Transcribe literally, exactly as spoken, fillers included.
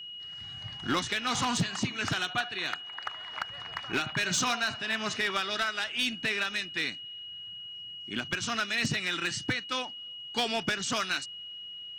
Los que no son sensibles a la patria, las personas tenemos que valorarla íntegramente. Y las personas merecen el respeto como personas.